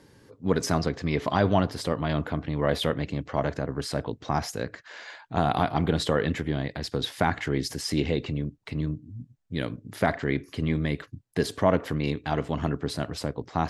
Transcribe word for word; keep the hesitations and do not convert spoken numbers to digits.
what it sounds like to me. If I wanted to start my own company where I start making a product out of recycled plastic, uh, I, I'm going to start interviewing, I, I suppose, factories to see, hey, can you, can you, you know, factory, can you make this product for me out of one hundred percent recycled plastic?